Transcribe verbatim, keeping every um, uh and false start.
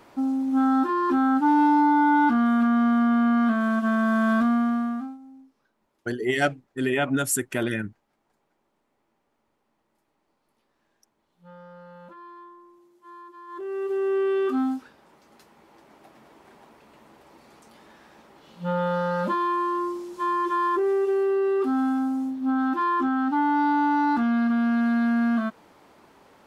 والإياب الإياب نفس الكلام.